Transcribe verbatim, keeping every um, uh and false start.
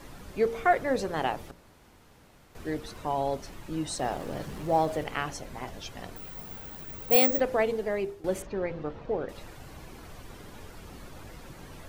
Your partners in that effort, groups called U S O and Walden Asset Management, they ended up writing a very blistering report.